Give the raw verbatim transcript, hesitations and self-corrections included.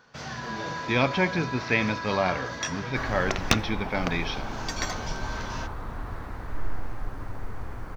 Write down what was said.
The object is the same as the ladder. Move the cards into the foundation.